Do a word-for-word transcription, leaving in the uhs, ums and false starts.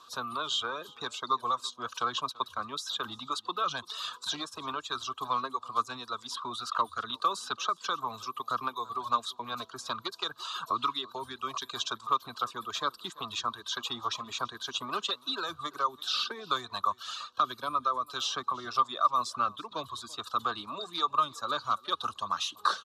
Cenne, że pierwszego gola we wczorajszym spotkaniu strzelili gospodarze. W trzydziestej minucie z rzutu wolnego prowadzenie dla Wisły uzyskał Carlitos. Przed przerwą z rzutu karnego wyrównał wspomniany Christian Gytkier. W drugiej połowie Duńczyk jeszcze dwukrotnie trafiał do siatki w pięćdziesiątej trzeciej i w osiemdziesiątej trzeciej minucie i Lech wygrał trzy do jednego. Ta wygrana dała też kolejorzowi awans na drugą pozycję w tabeli. Mówi obrońca Lecha Piotr Tomasik.